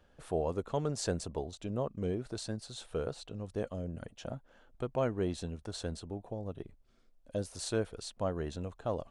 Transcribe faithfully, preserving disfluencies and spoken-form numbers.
For the common sensibles do not move the senses first and of their own nature, but by reason of the sensible quality, as the surface by reason of colour.